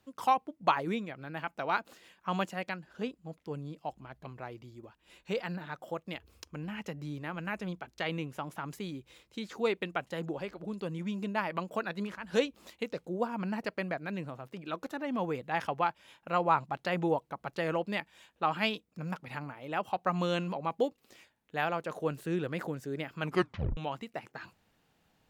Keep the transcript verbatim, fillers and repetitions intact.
เคาะปุ๊บบายวิ่งแบบนั้นนะครับแต่ว่าเอามาใช้กันเฮ้ยงบตัวนี้ออกมากำไรดีว่ะเฮ้ยอนาคตเนี่ยมันน่าจะดีนะมันน่าจะมีปัจจัยหนึ่ง สอง สาม สี่ที่ช่วยเป็นปัจจัยบวกให้กับหุ้นตัวนี้วิ่งขึ้นได้บางคนอาจจะมีคาดเฮ้ยเฮ้ยแต่กูว่ามันน่าจะเป็นแบบนั้นหนึ่ง สอง สาม สี่เราก็จะได้มาเวทได้ครับว่าระหว่างปัจจัยบวกกับปัจจัยลบเนี่ยเราให้น้ำหนักไปทางไหนแล้วพอประเมินออกมาปุ๊บแล้วเราจะควรซื้อหรือไม่ควรซื้อเนี่ยมันก็มองที่แตกต่าง